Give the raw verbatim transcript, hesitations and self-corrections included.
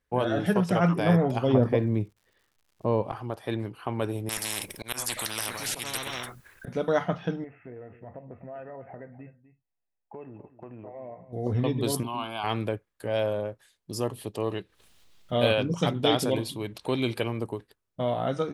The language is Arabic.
هو أنا بحب الفترة مسرح عادل إمام وهو بتاعت أحمد صغير برضه. حلمي. اه أحمد حلمي، محمد هنيدي، الناس دي كلها بقى، الجيل ده كله. هتلاقي بقى أحمد حلمي في في مطب صناعي بقى والحاجات دي. كله كله. اه وهنيدي مطب برضه. صناعي عندك، آه ظرف طارق، اه آه كان لسه في حتى بدايته عسل برضه. أسود، كل الكلام ده كله. اه عايز أ-